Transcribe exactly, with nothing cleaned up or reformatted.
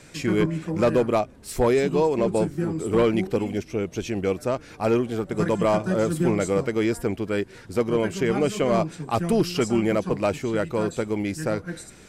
siły dla dobra swojego, no bo rolnik to również przedsiębiorca, ale również dla tego dobra wspólnego. Dlatego jestem tutaj z ogromną przyjemnością, a, a tu szczególnie na Podlasiu, jako tego miejsca,